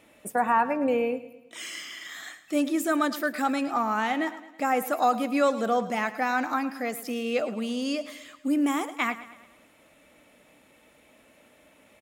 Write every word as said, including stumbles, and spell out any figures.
Thanks for having me. Thank you so much for coming on. Guys, so I'll give you a little background on Christy. We we met at